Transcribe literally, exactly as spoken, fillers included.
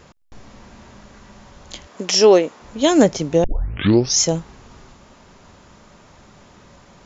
джой я на тебя обиделся